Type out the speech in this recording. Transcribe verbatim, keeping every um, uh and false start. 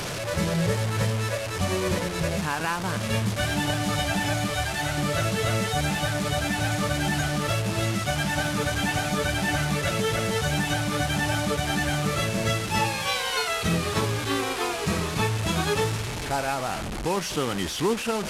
Karawan. Karavan. Poštovani slušalci,